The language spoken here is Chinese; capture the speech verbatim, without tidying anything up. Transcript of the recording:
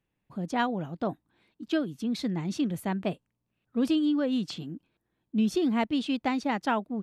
和家务劳动就已经是男性的三倍。如今因为疫情，女性还必须担下照顾